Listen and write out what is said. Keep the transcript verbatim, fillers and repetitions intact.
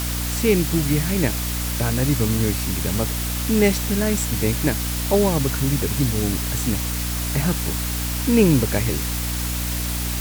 ꯁꯦꯟ ꯄꯨꯒꯦ ꯍꯥꯏꯅ ꯇꯥꯟꯅꯔꯤꯕ ꯃꯤꯑꯣꯏꯁꯤꯡꯒꯤꯗꯃꯛ ꯅꯦꯁꯅꯦꯂꯥꯏꯖ ꯕꯦꯡꯛꯅ ꯑꯋꯥꯕ ꯈꯪꯕꯤꯗꯕꯒꯤ ꯃꯑꯣꯡ ꯑꯁꯤꯅ ꯑꯩꯍꯥꯛꯄꯨ ꯅꯤꯡꯕ ꯀꯥꯏꯍꯜꯂꯤ ꯫